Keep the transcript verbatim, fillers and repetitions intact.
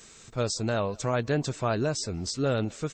personnel to identify lessons learned for